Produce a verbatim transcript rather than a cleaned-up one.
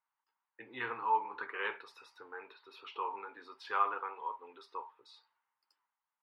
In ihren Augen untergräbt das Testament des Verstorbenen die soziale Rangordnung des Dorfes.